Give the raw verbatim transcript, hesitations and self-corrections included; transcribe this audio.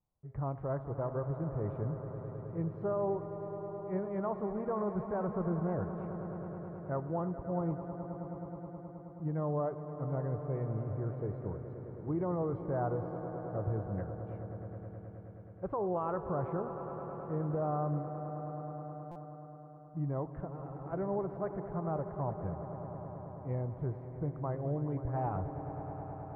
contracts without representation. And so, and, and also we don't know the status of his marriage. At one point, you know what, I'm not going to say any hearsay stories. We don't know the status of his marriage. That's a lot of pressure, and um, you know, I don't know what it's like to come out of Compton and to think my only path